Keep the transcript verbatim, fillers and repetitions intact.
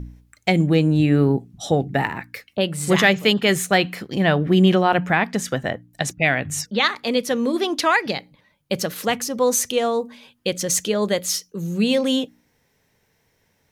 and when you hold back. Exactly. Which I think is like, you know, we need a lot of practice with it as parents. Yeah. And it's a moving target. It's a flexible skill. It's a skill that's really